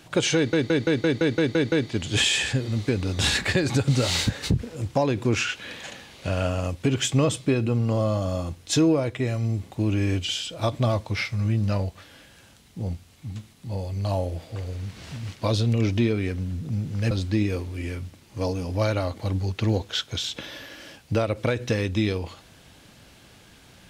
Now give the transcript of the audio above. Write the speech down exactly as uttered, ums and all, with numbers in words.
Kas šeit pēc, pēc, pēc, pēc, pēc, pēc, pēc ir, nu, piedod, ka es tādā palikuši uh, pirkstu nospiedumi no cilvēkiem, kuri ir atnākuši un viņi nav, un, un nav pazinuši Dievu, jeb nepaz Dievu, jeb vēl jau vairāk varbūt rokas, kas dara pretēji Dievu.